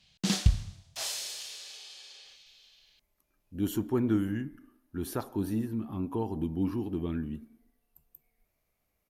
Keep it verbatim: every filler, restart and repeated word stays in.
De ce point de vue, le sarkozysme a encore de beaux jours devant lui.